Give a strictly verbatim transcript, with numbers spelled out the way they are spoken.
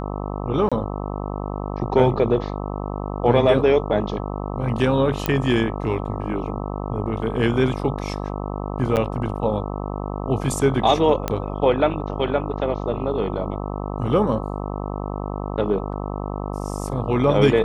Öyle mi? Fukuoka'dır. Oralarda ben, yok bence. Ben genel olarak şey diye gördüm, biliyorum. Böyle evleri çok küçük. Bir artı bir falan. Ofisleri de küçük. Abi o Hollanda, Hollanda taraflarında da öyle ama. Öyle mi? Tabii. Sen Hollanda'ya